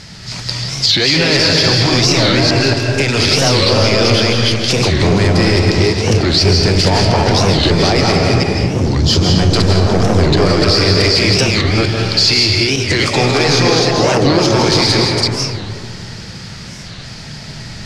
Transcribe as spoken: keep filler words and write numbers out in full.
Si hay una decisión judicial en los Estados Unidos que compromete al presidente Trump, al presidente Biden, en su momento comprometió al presidente Clinton, si el Congreso o algunos congresistas